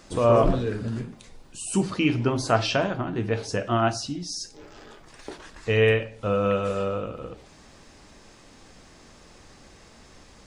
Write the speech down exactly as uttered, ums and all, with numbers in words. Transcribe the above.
Soit souffrir dans sa chair, hein, les versets un à six, et euh,